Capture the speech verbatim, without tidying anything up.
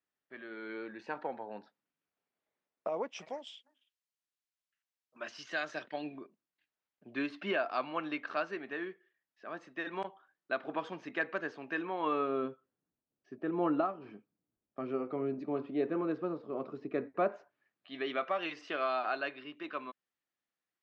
Que le, le serpent, par contre. Ah ouais, tu penses? Bah, si c'est un serpent de spi, à, à moins de l'écraser, mais t'as vu? En fait, c'est tellement. La proportion de ses quatre pattes, elles sont tellement. Euh, c'est tellement large. Enfin, je, comme je dis, comment expliquer, il y a tellement d'espace entre, entre ses quatre pattes qu'il va, il va pas réussir à, à l'agripper comme.